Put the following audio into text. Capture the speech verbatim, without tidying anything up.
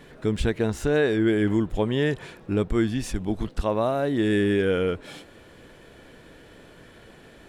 Comme chacun sait, et vous le premier, la poésie c'est beaucoup de travail et... Euh,